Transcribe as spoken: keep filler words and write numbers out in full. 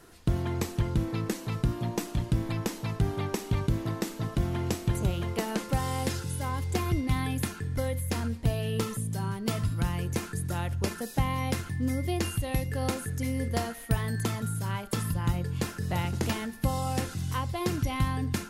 The bag, move in circles, do the front and side to side, back and forth, up and down,